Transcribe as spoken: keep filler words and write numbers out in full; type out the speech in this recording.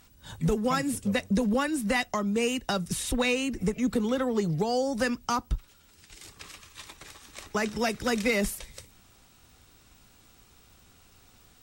The ones that the ones that are made of suede that you can literally roll them up like like like this.